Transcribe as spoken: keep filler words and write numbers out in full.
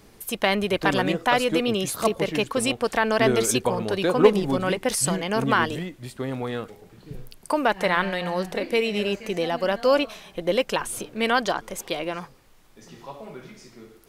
stipendi dei parlamentari e dei ministri, perché così potranno rendersi conto di come vivono le persone normali. Combatteranno inoltre per i diritti dei lavoratori e delle classi meno agiate, spiegano.